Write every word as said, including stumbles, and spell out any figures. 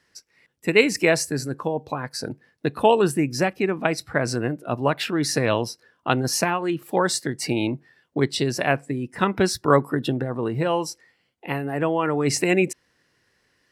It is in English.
Today's guest is Nicole Plaxton. Nicole is the Executive Vice President of Luxury Sales on the Sally Forster team, which is at the Compass Brokerage in Beverly Hills. And I don't want to waste any time.